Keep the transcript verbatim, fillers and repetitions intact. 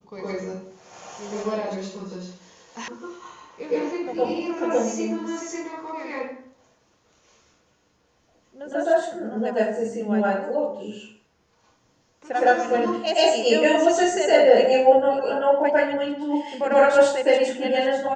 coisa. Agora as contas. Eu ia para cima uma cena qualquer. Mas acho que não deve ter sido um ar de outros. Será que foi? É assim, eu vou ser sincera, eu não acompanho muito, embora eu goste de séries coreanas, não